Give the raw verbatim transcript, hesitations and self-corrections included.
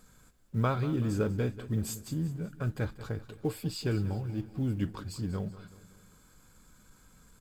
Mary Elizabeth Winstead interprète officiellement l'épouse du président.